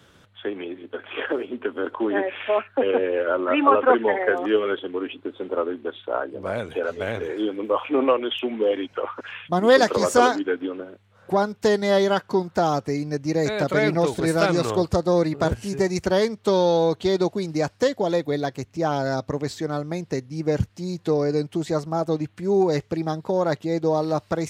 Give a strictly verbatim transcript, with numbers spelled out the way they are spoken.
sei mesi praticamente, per cui ecco. eh, alla, alla prima occasione siamo riusciti a centrare il bersaglio. Bene, chiaramente bene. Io non ho, non ho nessun merito. Manuela, chissà una... quante ne hai raccontate in diretta eh, per Trento, i nostri quest'anno. radioascoltatori, partite eh, sì. di Trento. Chiedo quindi a te qual è quella che ti ha professionalmente divertito ed entusiasmato di più, e prima ancora chiedo al presidente